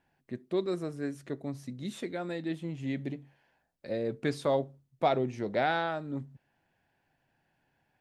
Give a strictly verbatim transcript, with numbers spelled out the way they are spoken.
Porque todas as vezes que eu consegui chegar na Ilha Gengibre, é, o pessoal parou de jogar. Não...